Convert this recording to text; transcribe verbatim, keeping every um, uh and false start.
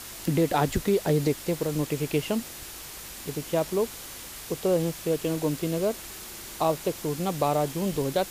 Date आ चुकी है। आइए देखते हैं पूरा नोटिफिकेशन। ये देखिए आप लोग, उत्तर दक्षिण सेवा चयन गोमती नगर, आवश्यक सूचना बारह जून दो हज़ार